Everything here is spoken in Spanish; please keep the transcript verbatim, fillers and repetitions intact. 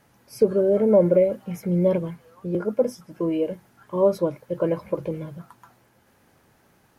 Su verdadero nombre es Minerva y llegó para sustituir a Oswald el Conejo Afortunado.